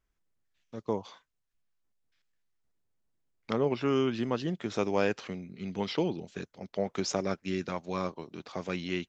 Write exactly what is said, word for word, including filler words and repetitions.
D'accord. Alors, je, j'imagine que ça doit être une, une bonne chose, en fait, en tant que salarié, d'avoir, euh, de travailler